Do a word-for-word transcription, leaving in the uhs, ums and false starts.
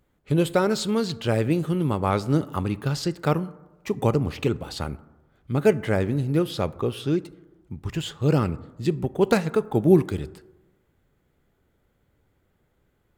ہندوستانس منٛز ڈرائیونگ ہنٛد موازنہٕ امریکہس سۭتۍ کرُن چُھ گۄڈٕ مشکل باسان، مگر ڈرائیونگ ہٕنٛدیو سبقو سۭتۍ بہٕ چھس حٲران ز بہٕ کوتاہ ہیکہٕ قبول کٔرتھ۔